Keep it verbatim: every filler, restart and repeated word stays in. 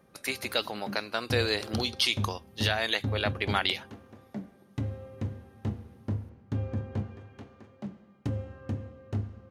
artística como cantante desde muy chico, ya en la escuela primaria.